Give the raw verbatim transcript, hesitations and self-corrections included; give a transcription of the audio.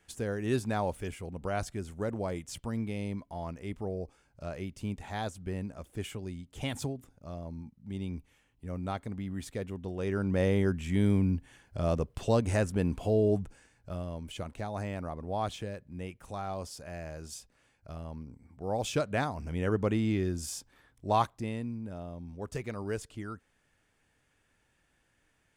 There it is now official. Nebraska's Red White spring game on April uh, eighteenth has been officially canceled, um, meaning you know not going to be rescheduled to later in May or June. Uh, the plug has been pulled. Um, Sean Callahan, Robin Washut, Nate Klaus, as um, we're all shut down. I mean, everybody is locked in. Um, we're taking a risk here.